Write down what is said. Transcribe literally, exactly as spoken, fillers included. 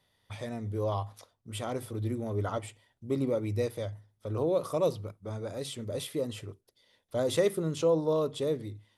احيانا بيقع، مش عارف رودريجو ما بيلعبش، بيلي بقى بيدافع، فاللي هو خلاص بقى ما بقاش ما بقاش فيه انشيلوتي. فشايف ان ان شاء الله تشافي